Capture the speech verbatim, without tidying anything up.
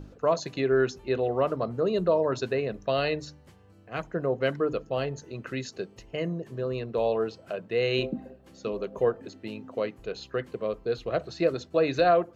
prosecutors, it'll run them a million dollars a day in fines. After November, the fines increased to ten million dollars a day. So the court is being quite uh, strict about this. We'll have to see how this plays out.